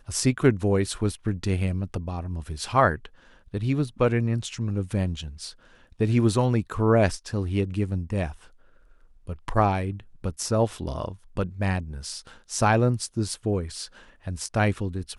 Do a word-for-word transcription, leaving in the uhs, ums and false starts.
A secret voice whispered to him at the bottom of his heart that he was but an instrument of vengeance, that he was only caressed till he had given death. But pride, but self-love, but madness silenced this voice and stifled its